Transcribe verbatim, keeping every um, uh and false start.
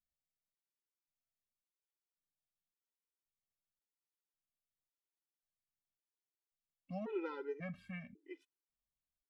Doğru abi, hepsi